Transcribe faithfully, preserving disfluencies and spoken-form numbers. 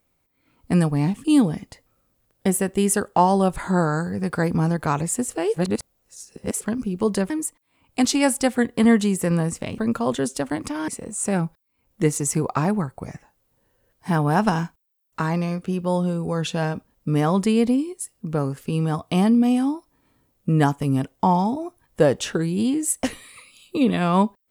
And the way I feel it is that these are all of her, the Great Mother Goddess's faith. Different people, different, and she has different energies in those faith, different cultures, different times. So this is who I work with. However, I know people who worship male deities, both female and male, nothing at all, the trees, you know,